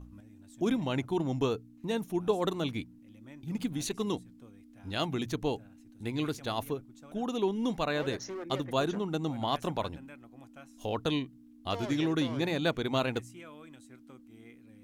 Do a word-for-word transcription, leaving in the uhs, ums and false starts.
ഒരു മണിക്കൂർ മുമ്പ് ഞാൻ ഫുഡ് ഓർഡർ നൽകി. എനിക്ക് വിശക്കുന്നു. ഞാൻ വിളിച്ചപ്പോ നിങ്ങളുടെ സ്റ്റാഫ് കൂടുതൽ ഒന്നും പറയാതെ അത് വരുന്നുണ്ടെന്ന് മാത്രം പറഞ്ഞു. ഹോട്ടൽ അതിഥികളോട് ഇങ്ങനെയല്ല പെരുമാറേണ്ടത്.